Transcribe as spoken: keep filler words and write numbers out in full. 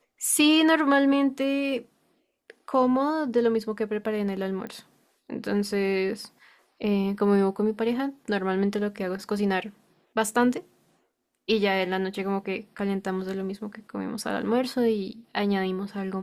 Sí, normalmente como de lo mismo que preparé en el almuerzo. Entonces, eh, como vivo con mi pareja, normalmente lo que hago es cocinar bastante y ya en la noche como que calentamos de lo mismo que comimos al almuerzo y añadimos algo